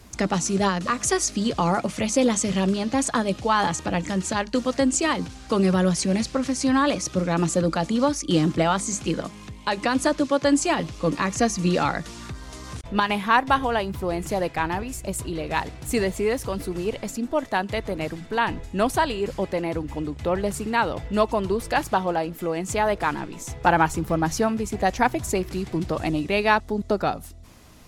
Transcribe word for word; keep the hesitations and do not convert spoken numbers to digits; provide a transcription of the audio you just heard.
Capacidad. Access V R ofrece las herramientas adecuadas para alcanzar tu potencial, con evaluaciones profesionales, programas educativos y empleo asistido. Alcanza tu potencial con Access V R. Manejar bajo la influencia de cannabis es ilegal. Si decides consumir, es importante tener un plan, no salir o tener un conductor designado. No conduzcas bajo la influencia de cannabis. Para más información, visita traffic safety punto n y punto gov.